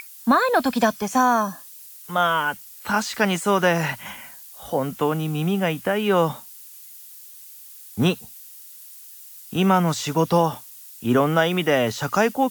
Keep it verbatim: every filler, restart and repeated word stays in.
前の時だってさ。まあ、確かにそうで、本当に耳が痛いよ。に、今の仕事、いろんな意味で社会貢